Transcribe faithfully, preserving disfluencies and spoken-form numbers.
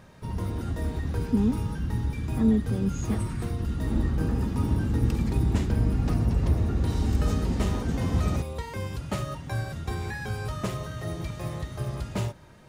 ね、雨と一緒。